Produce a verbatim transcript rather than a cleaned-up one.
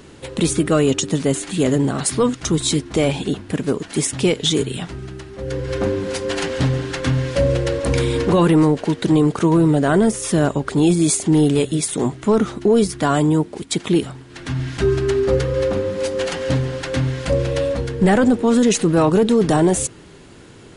Pristigao je četrdeset jedan naslov, čućete i prve utiske žirija. Govorimo u kulturnim krugovima danas o knjizi Smilje i sumpor u izdanju Kuće Klio. Narodno pozorište u Beogradu danas